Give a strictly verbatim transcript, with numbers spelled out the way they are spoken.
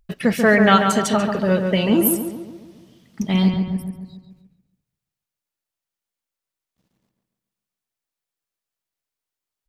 prefer not to talk about things. And